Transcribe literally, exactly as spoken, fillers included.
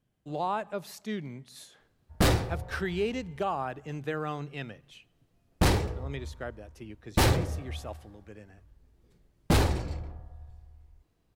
A lot of students have created God in their own image. Now, let me describe that to you because you may see yourself a little bit in it.